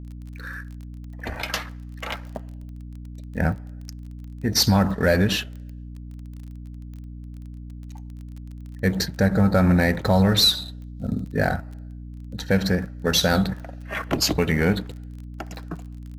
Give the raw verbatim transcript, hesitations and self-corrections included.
Yeah, hit Smart Radish. Hit Decontaminate Colors, and yeah, at fifty percent, it's pretty good.